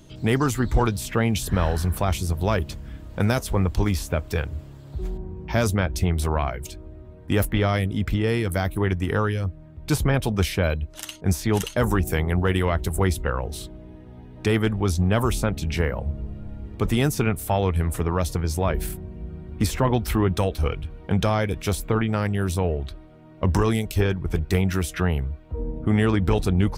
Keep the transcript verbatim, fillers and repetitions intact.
Neighbors reported strange smells and flashes of light, and that's when the police stepped in. Hazmat teams arrived. The F B I and E P A evacuated the area, dismantled the shed, and sealed everything in radioactive waste barrels. David was never sent to jail, but the incident followed him for the rest of his life. He struggled through adulthood and died at just thirty-nine years old, a brilliant kid with a dangerous dream, who nearly built a nuclear